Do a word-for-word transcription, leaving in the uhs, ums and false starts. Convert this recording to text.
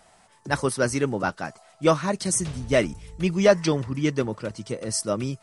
نخست وزیر موقت یا هر کس دیگری میگوید جمهوری دموکراتیک اسلامی